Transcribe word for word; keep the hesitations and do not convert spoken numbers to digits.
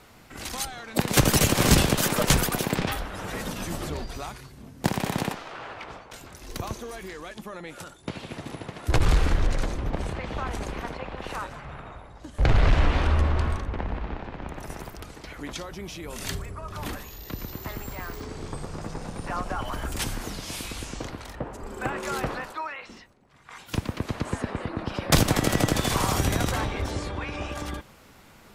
Fired an Shoots old clock. Hostile right here, right in front of me. They spotted me. I'm taking a shot. Recharging shield. We've got company. Enemy down. Down that one. Bad guys, let's do this.